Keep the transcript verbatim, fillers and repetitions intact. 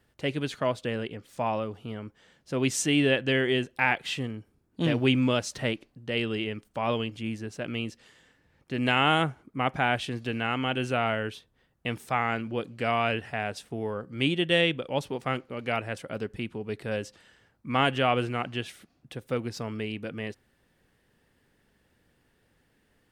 take up his cross daily, and follow him. So we see that there is action mm. that we must take daily in following Jesus. That means deny my passions, deny my desires, and find what God has for me today, but also find what God has for other people, because my job is not just to focus on me, but man,